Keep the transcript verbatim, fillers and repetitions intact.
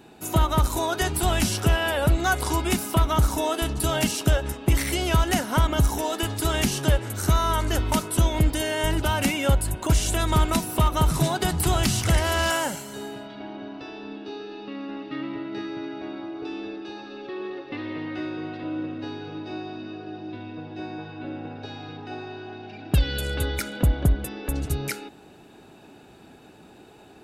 فقط خودت عشقه، انقدر خوبی فقط خودت عشقه، بی خیال همه خودت عشقه، خنده هاتون دل بریات کشت منو فقط خودت عشقه.